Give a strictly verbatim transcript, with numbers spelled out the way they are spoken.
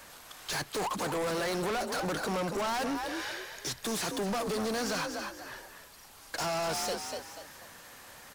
Jatuh kepada orang lain pula tak berkemampuan, itu satu bab yang jenazah. Uh,